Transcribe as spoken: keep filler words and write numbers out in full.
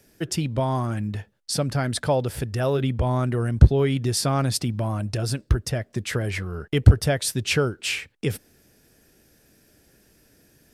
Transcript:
bond, sometimes called a fidelity bond or employee dishonesty bond, doesn't protect the treasurer. It protects the church. If